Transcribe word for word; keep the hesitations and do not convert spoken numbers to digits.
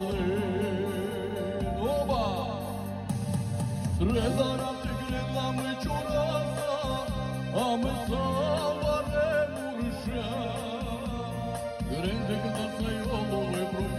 Оба! Резарати глинами чураса, а ми саваре мурша. Гриндик на цей голови